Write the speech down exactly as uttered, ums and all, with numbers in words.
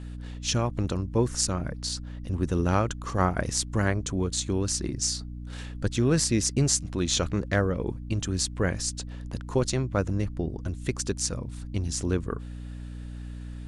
sharpened on both sides, and with a loud cry sprang towards Ulysses. But Ulysses instantly shot an arrow into his breast that caught him by the nipple and fixed itself in his liver.